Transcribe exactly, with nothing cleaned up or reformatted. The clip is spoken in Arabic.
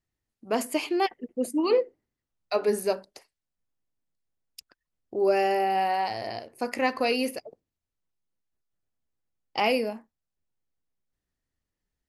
بس احنا الفصول. اه بالظبط. وفاكرة كويس. ايوه.